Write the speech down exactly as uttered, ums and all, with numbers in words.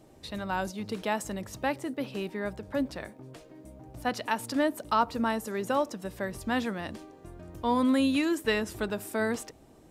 allows you to guess an expected behavior of the printer. Such estimates optimize the result of the first measurement. Only use this for the first